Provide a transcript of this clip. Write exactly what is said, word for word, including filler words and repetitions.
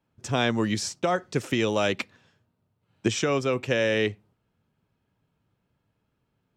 time where you start to feel like the show's okay.